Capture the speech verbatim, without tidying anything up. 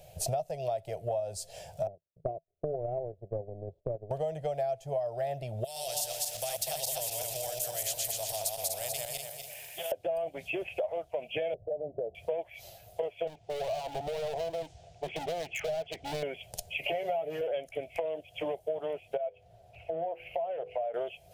It's nothing like it was uh, about four hours ago when this started. We're going to go now to our Randy Wallace by telephone with more information from the hospital. Randy? Yeah, Don, we just heard from Janet Evans, our spokesperson for uh, Memorial Hermann, with some very tragic news. She came out here and confirmed to reporters that four firefighters